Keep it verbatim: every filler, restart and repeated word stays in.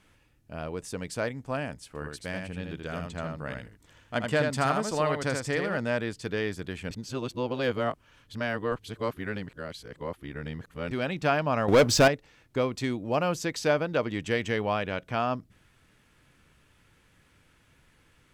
uh, with some exciting plans for, for expansion, expansion into downtown, downtown Brainerd. I'm, I'm Ken, Ken Thomas, Thomas, along with Tess Taylor, Taylor, and that is today's edition. To any time on our website, go to ten sixty-seven W J J Y dot com.